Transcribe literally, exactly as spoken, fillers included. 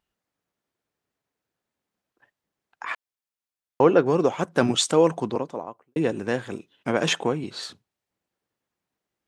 هاقول لك برضه حتى مستوى القدرات العقلية اللي داخل ما بقاش كويس.